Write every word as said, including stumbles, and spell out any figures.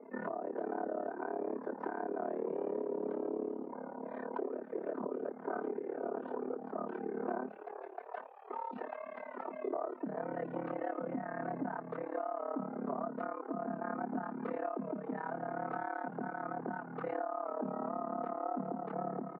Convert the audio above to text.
فایده نداره همین تو تنهایی تو رفیق خلتان بیرون خلتان بیرون باز زندگی میره بوی همه تفریقا بازم پر همه تفریقا گردم من اصلا همه تفریقا